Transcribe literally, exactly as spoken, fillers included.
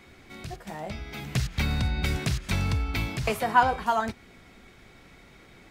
Okay. Okay, so how, how long?